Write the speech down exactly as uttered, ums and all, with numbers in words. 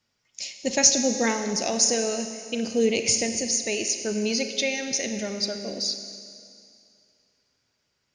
The festival grounds also include extensive space for music jams and drum circles.